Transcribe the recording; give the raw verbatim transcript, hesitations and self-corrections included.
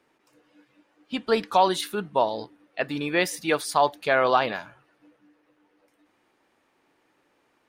He played college football at the University of South Carolina.